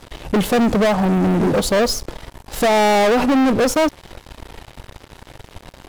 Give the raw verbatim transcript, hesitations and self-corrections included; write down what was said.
الفن تبعهم من القصص. فواحدة من القصص